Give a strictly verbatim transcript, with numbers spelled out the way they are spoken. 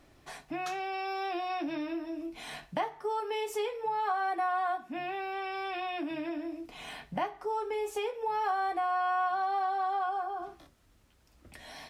Bakomeze mwana, mm, bakomeze mwana.